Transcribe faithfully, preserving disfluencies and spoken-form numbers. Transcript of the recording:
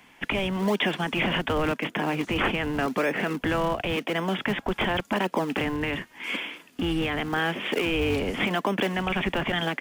Es que hay muchos matices a todo lo que estabais diciendo. Por ejemplo, eh, tenemos que escuchar para comprender. Y además, eh, si no comprendemos la situación en la que